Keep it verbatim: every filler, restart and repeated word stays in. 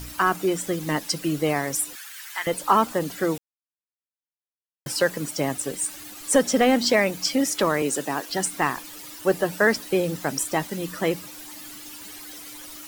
obviously meant to be theirs, and it's often through circumstances. So today I'm sharing two stories about just that, with the first being from Stephanie Clay.